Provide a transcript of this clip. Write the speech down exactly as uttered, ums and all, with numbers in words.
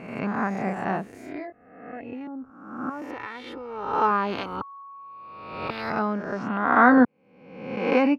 Your own personal armor.